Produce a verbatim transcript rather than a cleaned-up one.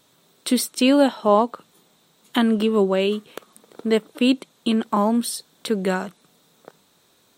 To steal a hog and give away the feet in alms to God.